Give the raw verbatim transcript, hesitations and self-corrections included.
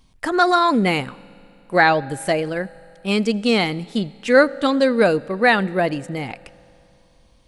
"Come along now," growled the sailor, and again he jerked on the rope around Ruddy's neck.